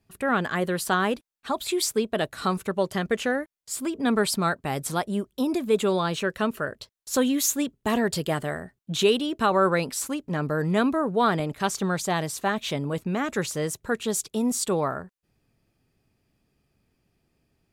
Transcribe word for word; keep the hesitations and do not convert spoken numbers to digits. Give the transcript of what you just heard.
on either side helps you sleep at a comfortable temperature. Sleep Number smart beds let you individualize your comfort, so you sleep better together. J D Power ranks Sleep Number number one in customer satisfaction with mattresses purchased in-store.